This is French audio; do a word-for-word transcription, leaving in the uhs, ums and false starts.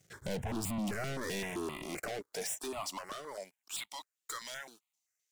euh, pour les immigrants est, est contesté en ce moment. On ne sait pas comment ou